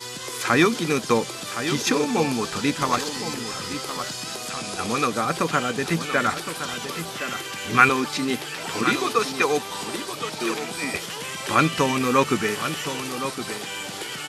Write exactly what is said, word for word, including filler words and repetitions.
さよ絹と起請文を取り交わし、そんなものが後から出てきたら今のうちに取り戻しておく。番頭の六兵衛